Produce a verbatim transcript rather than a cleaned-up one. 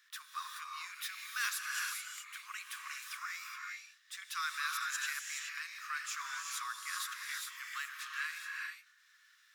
to welcome you to Masters Week twenty twenty-three. Two-time Masters champion Ben Crenshaw is our guest here.